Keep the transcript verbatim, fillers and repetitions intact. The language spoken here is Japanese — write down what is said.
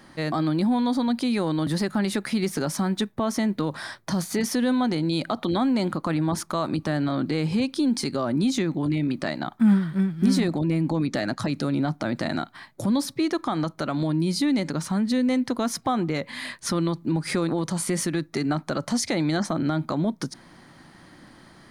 あの日本のその企業の女性管理職比率が さんじゅっパーセント 達成するまでにあと何年かかりますかみたいなので、平均値がにじゅうごねんみたいな、うんうんうん、にじゅうごねんごみたいな回答になったみたいな。このスピード感だったらもうにじゅうねんとかさんじゅうねんとかスパンでその目標を達成するってなったら、確かに皆さんなんかもっと